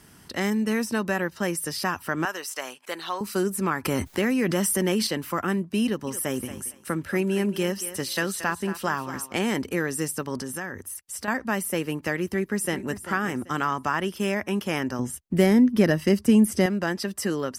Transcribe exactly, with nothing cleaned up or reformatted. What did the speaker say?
And there's no better place to shop for Mother's Day than Whole Foods Market. They're your destination for unbeatable savings, from premium gifts to show-stopping flowers and irresistible desserts. Start by saving thirty-three percent with Prime on all body care and candles. Then get a fifteen-stem bunch of tulips